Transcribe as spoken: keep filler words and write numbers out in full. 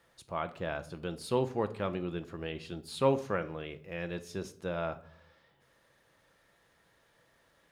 podcast have been so forthcoming with information, so friendly, and it's just uh,